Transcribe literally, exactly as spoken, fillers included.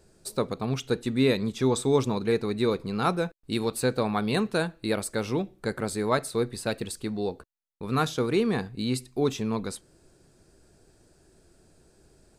Потому что тебе ничего сложного для этого делать не надо. И вот с этого момента я расскажу, как развивать свой писательский блог. В наше время есть очень много